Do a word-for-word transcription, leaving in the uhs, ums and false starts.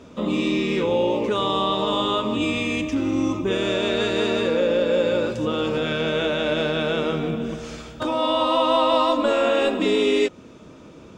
O come ye to Bethlehem, come and be